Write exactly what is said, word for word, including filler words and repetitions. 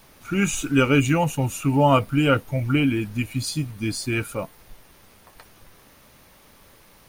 Plus, les régions sont souvent appelées à combler les déficits des C F A.